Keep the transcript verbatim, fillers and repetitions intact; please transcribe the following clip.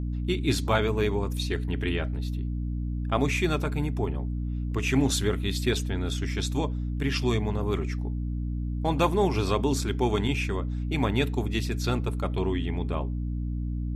и избавила его от всех неприятностей. А мужчина так и не понял, почему сверхъестественное существо пришло ему на выручку. Он давно уже забыл слепого нищего и монетку в десять центов, которую ему дал.